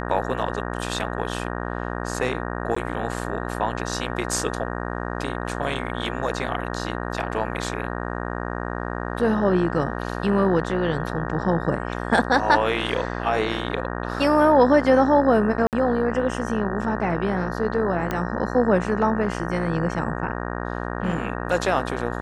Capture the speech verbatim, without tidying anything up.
保护脑子不去想过去。C. 裹羽绒服，防止心被刺痛。D. 穿雨衣、墨镜、耳机，假装没事人。最后一个，因为我这个人从不后悔。哎呦哎呦，因为我会觉得后悔没有用，因为这个事情也无法改变，所以对我来讲，后后悔是浪费时间的一个想法。嗯，那这样就是